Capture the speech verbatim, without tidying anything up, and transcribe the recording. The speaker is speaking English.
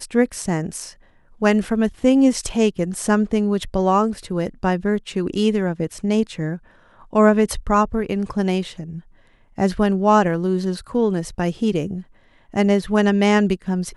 strict sense, when from a thing is taken something which belongs to it by virtue either of its nature or of its proper inclination, as when water loses coolness by heating, and as when a man becomes